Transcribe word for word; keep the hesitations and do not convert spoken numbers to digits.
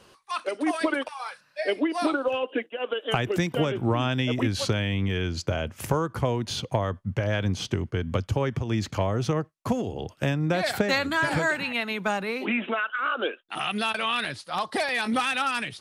If we put it, if we put it all together, in I think what Ronnie is saying is that fur coats are bad and stupid, but toy police cars are cool, and that's yeah, fair. They're not hurting anybody. He's not honest. I'm not honest. Okay, I'm not honest.